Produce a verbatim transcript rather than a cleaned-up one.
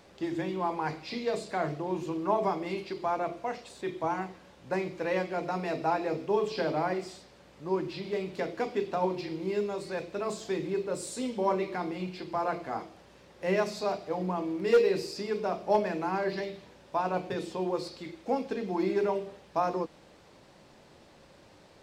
que venha o Matias Cardoso novamente para participar da entrega da medalha dos Gerais, no dia em que a capital de Minas é transferida simbolicamente para cá. Essa é uma merecida homenagem para pessoas que contribuíram para o